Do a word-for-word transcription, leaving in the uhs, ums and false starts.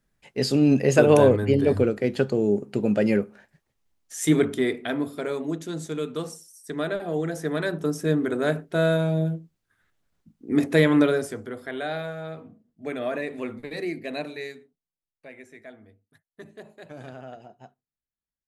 Es un, es algo bien loco Totalmente. lo que ha hecho tu, tu compañero. Sí, porque ha mejorado mucho en solo dos semanas o una semana, entonces en verdad está, me está llamando la atención, pero ojalá, bueno, ahora es volver y ganarle para que se calme.